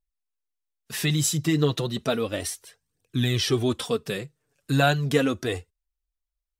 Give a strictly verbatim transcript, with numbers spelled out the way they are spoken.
Félicité n'entendit pas le reste. Les chevaux trottaient, l'âne galopait.